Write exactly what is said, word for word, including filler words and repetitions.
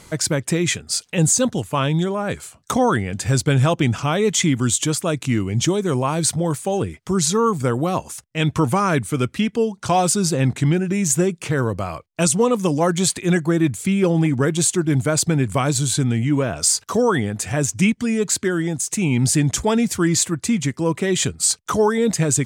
expectations, and simplifying your life. Corient has been helping high achievers just like you enjoy their lives more fully, preserve their wealth, and provide for the people, causes, and communities they care about. As one of the largest integrated fee-only registered investment advisors in the U S, Corient has deeply experienced teams in twenty-three strategic locations. Corient has